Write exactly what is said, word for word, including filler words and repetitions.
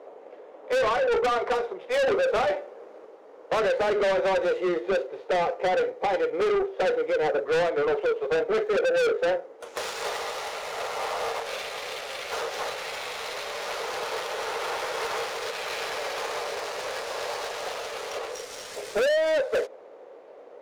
Anyway, we'll go and cut some steel with this, eh? Like I say, guys, I just use this to start cutting painted metal, saves me getting out the grind and all sorts of things. Let's see if it works, eh? Perfect.